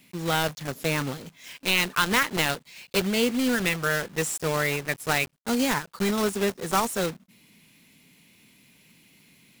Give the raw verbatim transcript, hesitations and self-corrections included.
loved her family. And on that note, it made me remember this story that's like, oh yeah, Queen Elizabeth is also